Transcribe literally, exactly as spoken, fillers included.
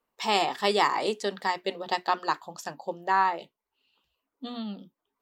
แผ่ขยายจนกลายเป็นวัฒกรรมหลักของสังคมได้อืม